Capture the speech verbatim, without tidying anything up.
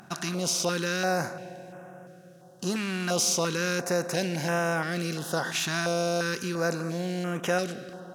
أقم الصلاة إن الصلاة تنهى عن الفحشاء والمنكر